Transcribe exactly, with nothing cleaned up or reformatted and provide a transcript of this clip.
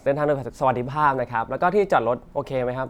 เดินทางโดยสวัสดิภาพนะครับแล้วก็ที่จอดรถโอเคไหมครับ